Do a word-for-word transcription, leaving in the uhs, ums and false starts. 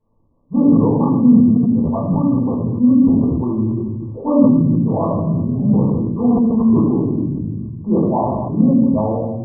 任何法律与传播的本金属违规，欢迎小二通过周通合作电话零五幺